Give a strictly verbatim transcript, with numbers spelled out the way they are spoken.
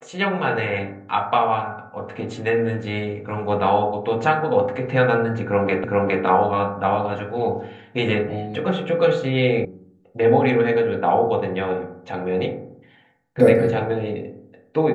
칠 년 만에 아빠와 어떻게 지냈는지 그런 거 나오고 또 짱구가 어떻게 태어났는지 그런 게 그런 게 나와 나와가지고 이제 어, 조금씩 조금씩 메모리로 해가지고 나오거든요 장면이. 근데 그 네네. 장면이 또